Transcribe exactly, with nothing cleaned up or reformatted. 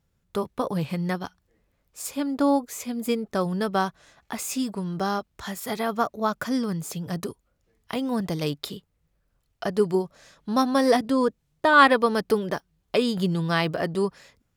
ꯇꯣꯞꯄ ꯑꯣꯏꯍꯟꯅꯕ ꯁꯦꯝꯗꯣꯛ ꯁꯦꯝꯖꯤꯟ ꯇꯧꯅꯕ ꯑꯁꯤꯒꯨꯝꯕ ꯐꯖꯔꯕ ꯋꯥꯈꯜꯂꯣꯟꯁꯤꯡ ꯑꯗꯨ ꯑꯩꯉꯣꯟꯗ ꯂꯩꯈꯤ, ꯑꯗꯨꯕꯨ ꯃꯃꯜ ꯑꯗꯨ ꯇꯥꯔꯕ ꯃꯇꯨꯡꯗ ꯑꯩꯒꯤ ꯅꯨꯡꯉꯥꯏꯕ ꯑꯗꯨ